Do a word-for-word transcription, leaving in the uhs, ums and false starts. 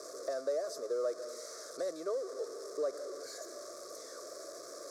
And they asked me, they're like, man, you know, like,